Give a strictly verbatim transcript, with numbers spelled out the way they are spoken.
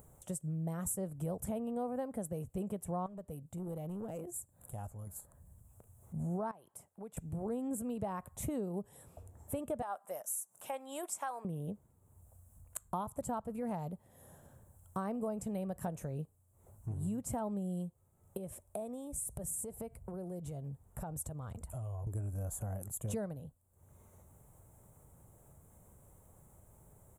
just massive guilt hanging over them because they think it's wrong, but they do it anyways. Catholics. Right. Which brings me back to, think about this. Can you tell me, off the top of your head, I'm going to name a country. Mm-hmm. You tell me if any specific religion comes to mind. Oh, I'm good at this. All right, let's do it. Germany.